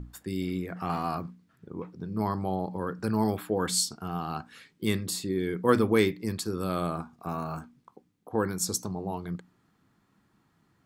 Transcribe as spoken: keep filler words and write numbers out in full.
the uh, the normal or the normal force uh, into or the weight into the uh, coordinate system along.